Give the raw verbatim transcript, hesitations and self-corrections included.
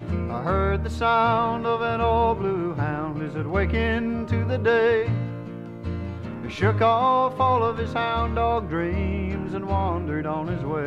I heard the sound of an old blue hound as it wakened to the day. He shook off all of his hound dog dreams and wandered on his way.